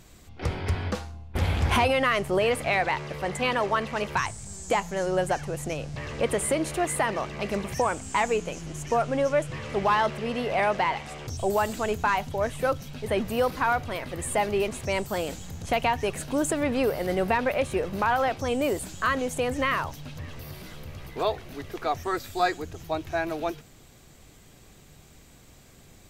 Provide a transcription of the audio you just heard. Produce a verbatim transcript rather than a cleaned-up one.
Hangar nine's latest aerobat, the Fontana one twenty-five, definitely lives up to its name. It's a cinch to assemble and can perform everything from sport maneuvers to wild three D aerobatics. A one twenty-five four-stroke is ideal power plant for the seventy inch span plane. Check out the exclusive review in the November issue of Model Airplane News on newsstands now. Well, we took our first flight with the Fontana one